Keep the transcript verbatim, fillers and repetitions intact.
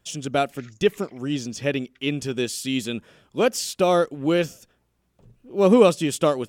questions about for different reasons heading into this season. Let's start with, well, who else do you start with